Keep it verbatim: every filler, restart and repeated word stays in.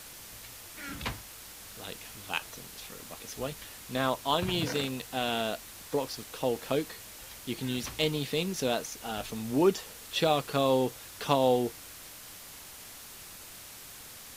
like that, and throw buckets away. Now I'm using uh, blocks of coal coke. You can use anything, so that's uh, from wood, charcoal, coal,